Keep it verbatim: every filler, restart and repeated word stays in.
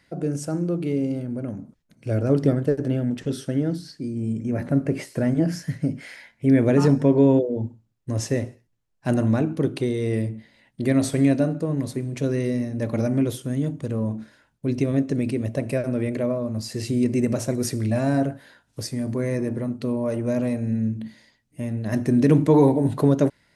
Pensando que, bueno, la verdad últimamente he tenido muchos sueños y, y bastante extraños y me parece un Ah, poco, no sé, anormal porque yo no sueño tanto, no soy mucho de, de acordarme los sueños, pero últimamente me, que- me están quedando bien grabados. No sé si a ti te pasa algo similar o si me puedes de pronto ayudar en, en a entender un poco cómo, cómo está.